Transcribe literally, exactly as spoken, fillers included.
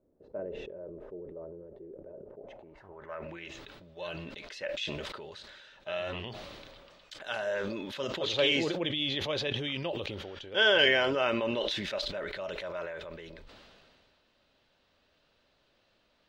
Spanish um, forward line than I do about the Portuguese forward line, with one exception, of course. Um, um, for the Portuguese, would, would it be easier if I said who you're not looking forward to? No, yeah, I'm, I'm not too fussed about Ricardo Carvalho, if I'm being